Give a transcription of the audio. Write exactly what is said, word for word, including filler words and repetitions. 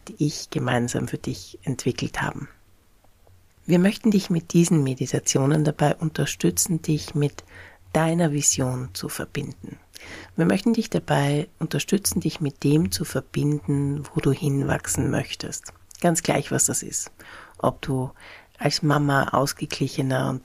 die ich gemeinsam für dich entwickelt haben. Wir möchten dich mit diesen Meditationen dabei unterstützen, dich mit deiner Vision zu verbinden. Wir möchten dich dabei unterstützen, dich mit dem zu verbinden, wo du hinwachsen möchtest. Ganz gleich, was das ist. Ob du als Mama ausgeglichener und